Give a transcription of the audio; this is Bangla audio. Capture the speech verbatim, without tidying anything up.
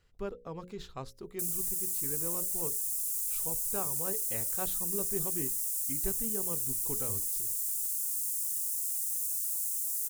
এবার আমাকে স্বাস্থ্যকেন্দ্র থেকে ছেড়ে দেওয়ার পর সবটা আমায় একা সামলাতে হবে এটাতেই আমার দুঃখটা হচ্ছে।